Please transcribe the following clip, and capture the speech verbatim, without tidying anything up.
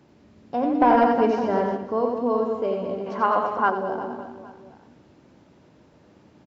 N. Balakrishnan, Gopal Singh and Charles Kalra.